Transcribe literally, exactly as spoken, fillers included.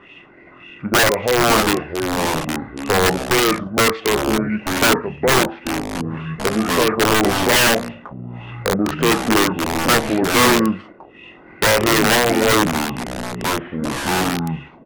You got a hole in it, so the thread is messed up when you can take a boat and just take a little salt and just take your couple of days right here long ways.